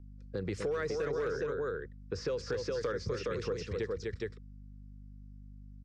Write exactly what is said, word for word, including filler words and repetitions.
Then before, before I said a word, said a word the salesperson started pushing me towards the particular.